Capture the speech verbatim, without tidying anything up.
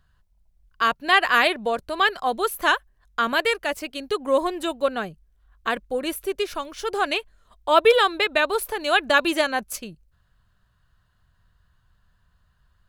আপনার আয়ের বর্তমান অবস্থা আমাদের কাছে কিন্তু গ্রহণযোগ্য নয় আর পরিস্থিতি সংশোধনে অবিলম্বে ব্যবস্থা নেওয়ার দাবি জানাচ্ছি।